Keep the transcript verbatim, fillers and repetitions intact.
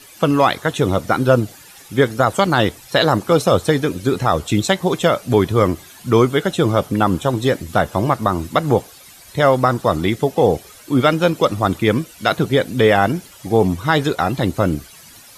phân loại các trường hợp giãn dân. Việc rà soát này sẽ làm cơ sở xây dựng dự thảo chính sách hỗ trợ bồi thường đối với các trường hợp nằm trong diện giải phóng mặt bằng bắt buộc. Theo Ban Quản lý phố cổ, Ủy ban nhân dân quận Hoàn Kiếm đã thực hiện đề án gồm hai dự án thành phần.